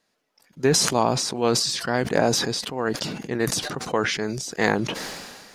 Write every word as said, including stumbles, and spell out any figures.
This loss was described as historic in its proportions and.